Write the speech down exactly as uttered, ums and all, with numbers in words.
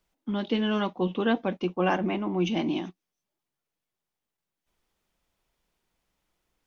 No tenen una cultura particularment homogènia.